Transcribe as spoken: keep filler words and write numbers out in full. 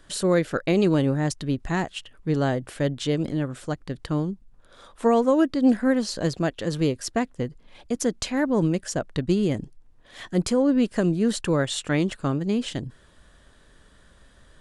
Sorry for anyone who has to be patched, relied Fred Jim in a reflective tone. For although it didn't hurt us as much as we expected, it's a terrible mix-up to be in, until we become used to our strange combination.